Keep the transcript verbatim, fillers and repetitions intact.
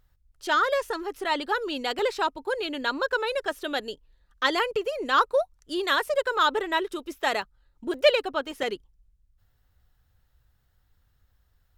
చాలా సంవత్సరాలుగా మీ నగల షాపుకు నేను నమ్మకమైన కస్టమర్ని, అలాంటిది నాకు ఈ నాసిరకం ఆభరణాలు చూపిస్తారా? బుద్ధి లేకపోతే సరి.